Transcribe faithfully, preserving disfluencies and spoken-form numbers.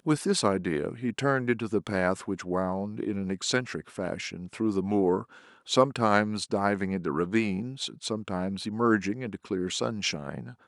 With this idea, he turned into the path which wound in an eccentric fashion through the moor, sometimes diving into ravines, sometimes emerging into clear sunshine.